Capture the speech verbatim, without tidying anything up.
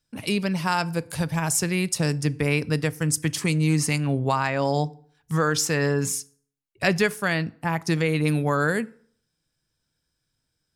even have the capacity to debate the difference between using while versus a different activating word.